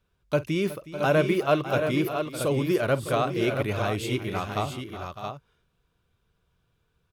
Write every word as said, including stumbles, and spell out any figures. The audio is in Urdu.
قطیف عربی القطیف سعودی عرب کا ایک رہائشی علاقہ